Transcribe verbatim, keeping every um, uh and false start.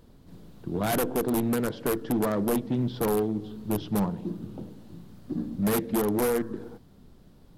to adequately minister to our waiting souls this morning. Make your word